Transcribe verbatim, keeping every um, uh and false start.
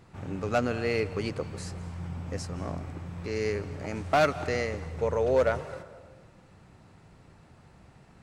doblándole el cuellito, pues eso, ¿no? Que en parte corrobora